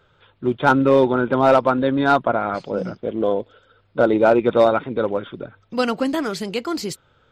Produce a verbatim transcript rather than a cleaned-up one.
luchando con el tema de la pandemia para poder hacerlo realidad y que toda la gente lo pueda disfrutar. Bueno, cuéntanos, ¿en qué consiste?